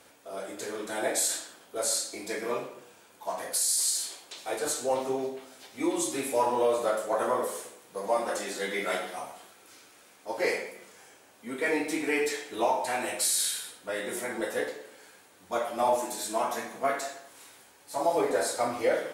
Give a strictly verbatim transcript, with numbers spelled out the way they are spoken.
uh, integral tan x plus integral cot x. I just want to use the formulas that whatever the one that is ready right now. Okay, you can integrate log tan x by a different method, but now it is not required. Somehow it has come here.